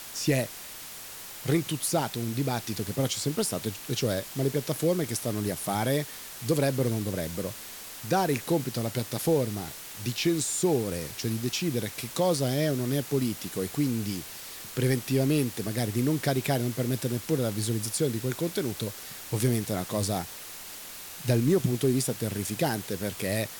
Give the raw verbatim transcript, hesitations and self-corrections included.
si è rintuzzato un dibattito che però c'è sempre stato, e cioè ma le piattaforme che stanno lì a fare dovrebbero o non dovrebbero? Dare il compito alla piattaforma di censore, cioè di decidere che cosa è o non è politico, e quindi preventivamente magari di non caricare, non permettere neppure la visualizzazione di quel contenuto, ovviamente è una cosa dal mio punto di vista terrificante, perché